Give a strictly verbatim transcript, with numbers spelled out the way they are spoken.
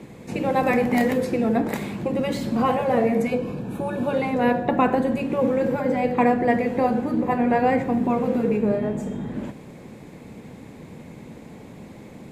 ছিল না, বাড়িতে আজও ছিল না, কিন্তু বেশ ভালো লাগে যে ফুল হলে বা একটা পাতা যদি একটু হলুদ হয়ে যায় খারাপ লাগে, একটা অদ্ভুত ভালো লাগার সম্পর্ক তৈরি হয়ে গেছে।